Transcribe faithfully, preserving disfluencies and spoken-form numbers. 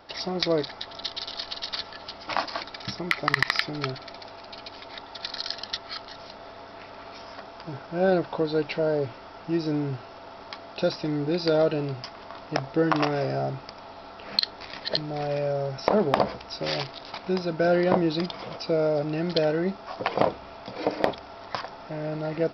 Sounds like something similar. And of course I try using testing this out, and it burned my uh, my uh, servo. So this is a battery I'm using. It's a N I M battery, and I got